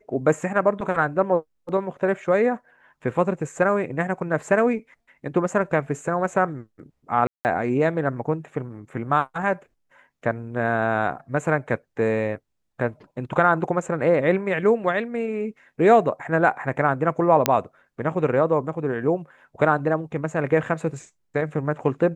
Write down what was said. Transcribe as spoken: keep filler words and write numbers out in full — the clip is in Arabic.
بس احنا برضو كان عندنا موضوع مختلف شويه في فتره الثانوي، ان احنا كنا في ثانوي. انتوا مثلا كان في الثانوي مثلا، على ايامي لما كنت في الم- في المعهد، كان آه، مثلا كانت آه، كانت انتوا كان عندكم مثلا ايه، علمي علوم وعلمي رياضه. احنا لا، احنا كان عندنا كله على بعضه، بناخد الرياضه وبناخد العلوم. وكان عندنا ممكن مثلا اللي جايب خمسة وتسعين في المية يدخل طب،